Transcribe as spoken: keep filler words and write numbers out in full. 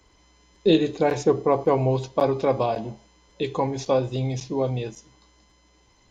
Ele traz seu próprio almoço para o trabalho e come sozinho em sua mesa.